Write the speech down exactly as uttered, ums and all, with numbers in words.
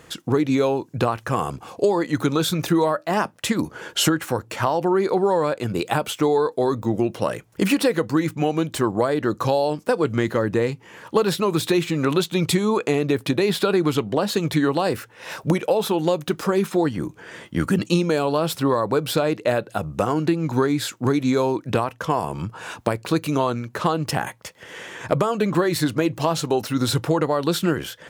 radio dot com. Or you can listen through our app, too. Search for Calvary Aurora in the App Store or Google Play. If you take a brief moment to write or call, that would make our day. Let us know the station you're listening to, and if today's study was a blessing to your life. We'd also love to pray for you. You can email us through our website at abounding grace radio dot com by clicking on Contact. Abounding Grace is made possible through the support of our listeners.